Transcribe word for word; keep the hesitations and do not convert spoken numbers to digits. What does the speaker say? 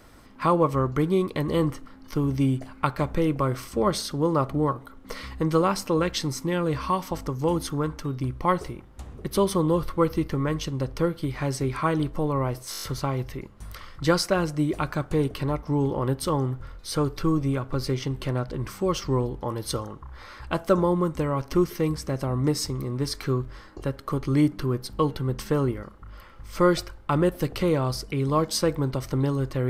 However, bringing an end to the A K P by force will not work. In the last elections, nearly half of the votes went to the party. It's also noteworthy to mention that Turkey has a highly polarized society. Just as the A K P cannot rule on its own, so too the opposition cannot enforce rule on its own. At the moment, there are two things that are missing in this coup that could lead to its ultimate failure. First, amid the chaos, a large segment of the military